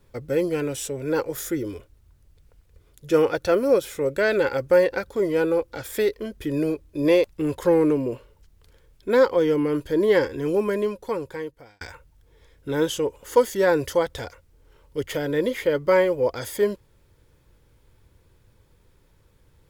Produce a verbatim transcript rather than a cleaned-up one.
abanwa no so na ofiri mu. John Atta Mills for Ghana aban akonwa no afe mpinu ne nkron no mu. Na oyomampani a ne ngomanim konkan pa. Nanso Fofia Ntoata otwa n'ani hwɛ ban wɔ afe